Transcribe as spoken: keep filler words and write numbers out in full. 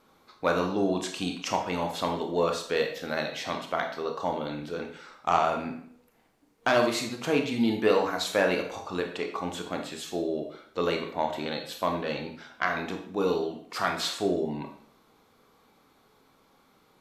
where the Lords keep chopping off some of the worst bits and then it shunts back to the Commons. And um, and obviously the trade union bill has fairly apocalyptic consequences for the Labour Party and its funding, and will transform